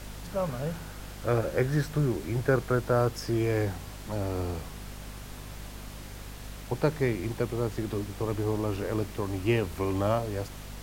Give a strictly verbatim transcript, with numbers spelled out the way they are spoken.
Tam, hej. Existujú interpretácie o takej interpretácii, ktorá by hovorila, že elektrón je vlna. Ja